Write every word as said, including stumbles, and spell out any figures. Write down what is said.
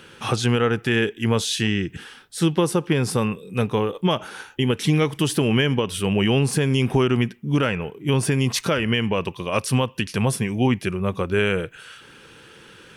始められていますし、スーパーサピエンスさんなんかは、まあ、今金額としてもメンバーとしてももうよんせんにん超えるぐらいの、よんせんにん近いメンバーとかが集まってきてまさに動いてる中で、